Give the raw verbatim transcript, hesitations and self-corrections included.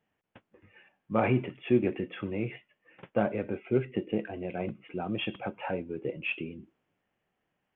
Wahid zögerte zunächst, da er befürchtete, eine rein islamische Partei würde entstehen.